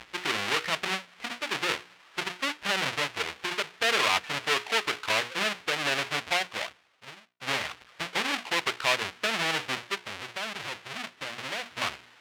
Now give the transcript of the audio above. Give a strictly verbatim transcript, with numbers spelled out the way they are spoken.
if you're in your company, consider this. For the first time in decades, there's a better option for a corporate card and spend management platform. RAM, the only corporate card and spend management system designed to help you spend less money